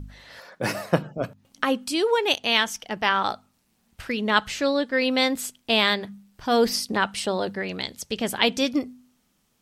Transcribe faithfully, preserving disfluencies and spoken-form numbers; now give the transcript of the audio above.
I do want to ask about prenuptial agreements and postnuptial agreements, because I didn't